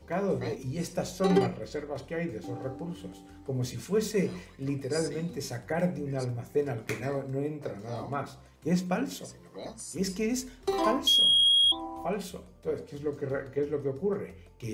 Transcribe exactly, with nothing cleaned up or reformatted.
De, y estas son las reservas que hay de esos recursos, como si fuese literalmente sacar de un almacén al que no, no entra nada más. Y es falso. Y es que es falso. Falso. Entonces, ¿qué es lo que, qué es lo que ocurre? Que